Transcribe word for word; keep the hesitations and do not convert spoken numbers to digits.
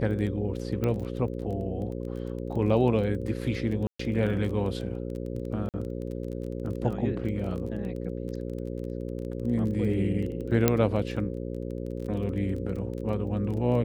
dei corsi, però purtroppo col lavoro è difficile conciliare le cose, eh, è un po' no, complicato. Io... Eh, capisco, capisco. Quindi poi... per ora faccio un modo libero, vado quando voglio.